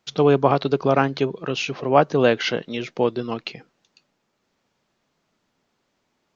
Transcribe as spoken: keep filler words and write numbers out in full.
використовує багато декларантів, розшифрувати легше, ніж поодинокі